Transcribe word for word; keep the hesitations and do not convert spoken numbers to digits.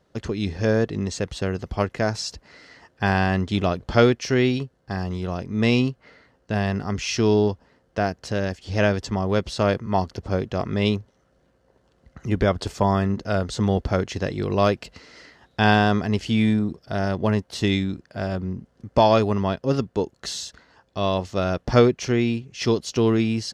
liked what you heard in this episode of the podcast, and you like poetry, and you like me, then I'm sure that uh, if you head over to my website, mark the poet dot me, you'll be able to find um, some more poetry that you'll like. Um, and if you uh, wanted to um, buy one of my other books of uh, poetry, short stories,